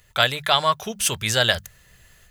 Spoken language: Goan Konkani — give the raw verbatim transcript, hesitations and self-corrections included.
कालीं कामां खूब सोंपीं जाल्यांत.